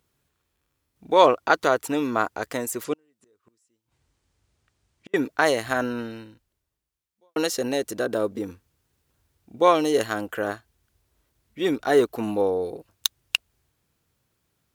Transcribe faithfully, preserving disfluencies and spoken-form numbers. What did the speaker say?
Ball atɔ atena mu ma akansifo no redzi ahurusi. Wim ayɛ hann. Ball no hyɛ net dadaw bi mu. Ball no yɛ hankra. Wim ayɛ kumbɔɔ.